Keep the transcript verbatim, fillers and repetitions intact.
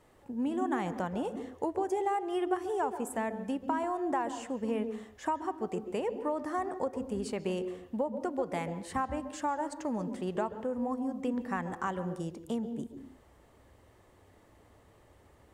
মিলনায়তনে উপজেলা নির্বাহী অফিসার দীপায়ন দাস শুভের সভাপতিত্বে প্রধান অতিথি হিসেবে বক্তব্য দেন সাবেক স্বরাষ্ট্রমন্ত্রী ডক্টর মহিউদ্দিন খান আলমগীর এমপি।